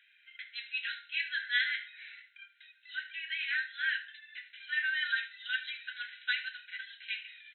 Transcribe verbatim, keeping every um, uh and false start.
And if you don't give them that, what do they have left? It's literally like watching someone fight with a pillowcase.